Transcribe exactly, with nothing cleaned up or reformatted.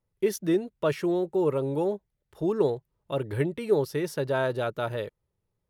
इस दिन पशुओं को रंगों, फूलों और घंटियों से सजाया जाता है।